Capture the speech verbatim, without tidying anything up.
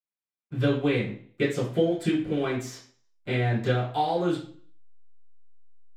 the win. Gets a full two points, and uh, all is